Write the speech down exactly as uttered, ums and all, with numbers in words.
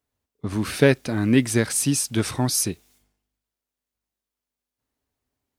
Vous faites un exercice de français.